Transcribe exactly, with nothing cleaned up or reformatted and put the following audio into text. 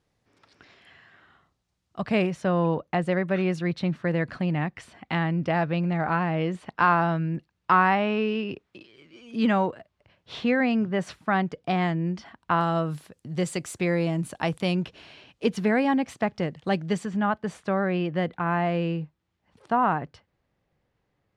Okay, so as everybody is reaching for their Kleenex and dabbing their eyes, um, I, you know, hearing this front end of this experience, I think it's very unexpected. Like, this is not the story that I thought